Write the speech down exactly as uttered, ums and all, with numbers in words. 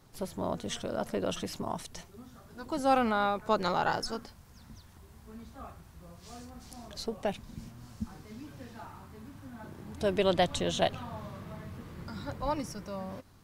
Sad smo otišli odatle i došli smo ovde. Kako je Zorana podnela razvod? Super. To je bila dečija želja. Aha, oni su to...